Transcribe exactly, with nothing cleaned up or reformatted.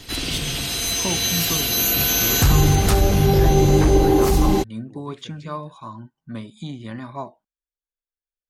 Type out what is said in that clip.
后空作为合唱，宁波经销行美艺颜料号。